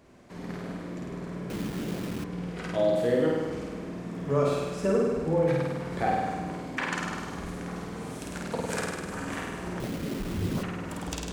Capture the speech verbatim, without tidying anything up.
All in favor? Rush. Seven. Warren. Pat.